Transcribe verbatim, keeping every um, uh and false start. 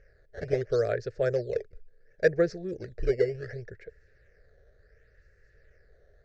She gave her eyes a final wipe, and resolutely put away her handkerchief.